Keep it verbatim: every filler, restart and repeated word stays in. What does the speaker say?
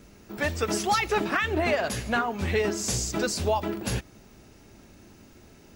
Bit of sleight of hand here. Now, Mister Swap.